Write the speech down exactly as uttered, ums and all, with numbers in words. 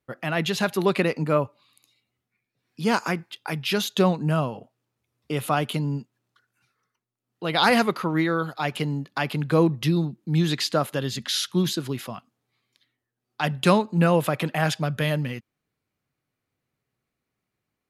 And I just have to look at it and go, yeah, I, I just don't know if I can, like, I have a career. I can, I can go do music stuff that is exclusively fun. I don't know if I can ask my bandmates